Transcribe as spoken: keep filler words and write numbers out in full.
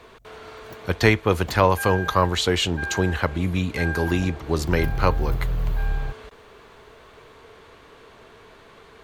A tape of a telephone conversation between Habibi and Ghalib was made public.